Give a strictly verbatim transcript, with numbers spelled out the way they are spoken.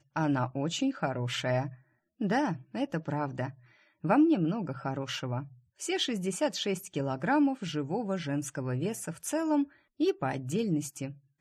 Она очень хорошая. Да, это правда. Во мне много хорошего. Все шестьдесят шесть килограммов живого женского веса в целом и по отдельности.